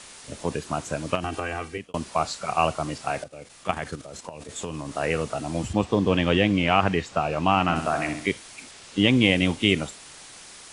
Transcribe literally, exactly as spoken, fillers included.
ja futismatseja, mutta onhan toi ihan vitun paska alkamisaika toi kahdeksantoista kolmekymmentä sunnuntai-iltana. Musta must tuntuu niinku jengi ahdistaa jo maanantai, niin jengi ei niinku kiinnosta